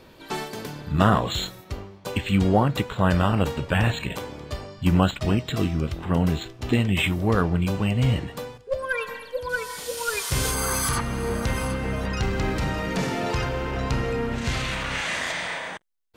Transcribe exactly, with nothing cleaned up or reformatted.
Mouse, if you want to climb out of the basket, you must wait till you have grown as thin as you were when you went in.